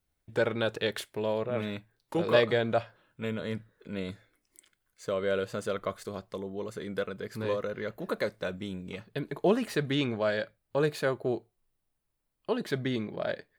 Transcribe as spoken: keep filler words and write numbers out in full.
Internet Explorer, niin. Kuka... legenda. Niin, no, in... niin. Se on vielä jossain siellä kaksituhattaluvulla se Internet Explorer. Niin. Ja kuka käyttää Bingiä? En, oliko se Bing vai oliko se joku... Oliko se Bing vai...